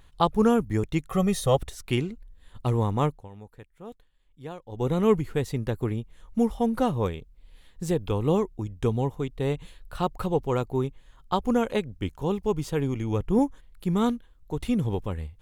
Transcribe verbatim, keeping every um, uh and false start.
আপোনাৰ ব্যতিক্ৰমী soft skill আৰু আমাৰ কৰ্মক্ষেত্ৰত ইয়াৰ অৱদানৰ বিষয়ে চিন্তা কৰি মোৰ শংকা হয় যে দলৰ উদ্যমৰ সৈতে খাপ খাব পৰাকৈ আপোনাৰ এক বিকল্প বিচাৰি উলিওৱাটো কিমান কঠিন হ'ব পাৰে।